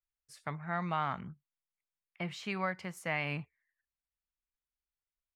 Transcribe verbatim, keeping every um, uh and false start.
from her mom, if she were to say,